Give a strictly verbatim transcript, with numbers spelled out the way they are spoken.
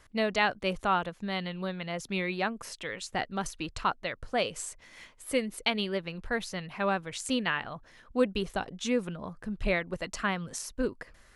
No doubt they thought of men and women as mere youngsters that must be taught their place, since any living person, however senile, would be thought juvenile compared with a timeless spook.